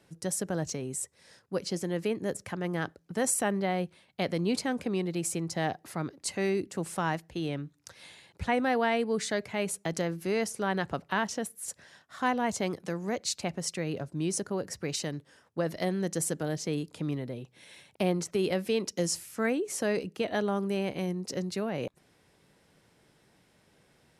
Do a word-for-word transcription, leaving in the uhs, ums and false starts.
Disabilities, which is an event that's coming up this Sunday at the Newtown Community Centre from two till five p.m. Play My Way will showcase a diverse lineup of artists, highlighting the rich tapestry of musical expression within the disability community. And the event is free, so get along there and enjoy.